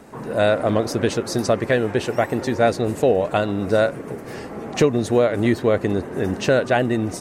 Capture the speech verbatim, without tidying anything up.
Uh, amongst the bishops since I became a bishop back in two thousand four, and uh, children's work and youth work in the in church and in